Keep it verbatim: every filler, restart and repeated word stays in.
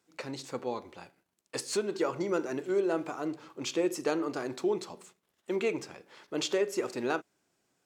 kann nicht verborgen bleiben. Es zündet ja auch niemand eine Öllampe an und stellt sie dann unter einen Tontopf. Im Gegenteil, man stellt sie auf den Lampen